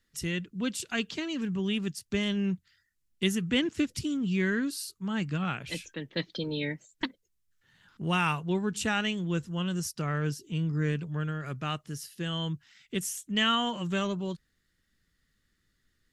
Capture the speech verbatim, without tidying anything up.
which I can't even believe it's been. Is it been fifteen years? My gosh. It's been fifteen years. Wow. Well, we're chatting with one of the stars, Ingrid Werner, about this film. It's now available